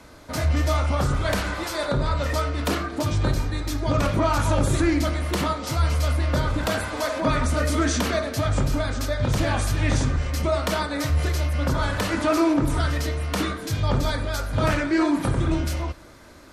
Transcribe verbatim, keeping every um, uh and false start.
Von der Brass aussieht. Beides dazwischen. Interlude. Meine Mute.